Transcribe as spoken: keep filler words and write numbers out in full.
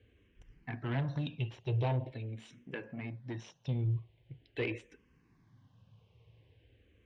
Apparently it's the dumplings that made this stew taste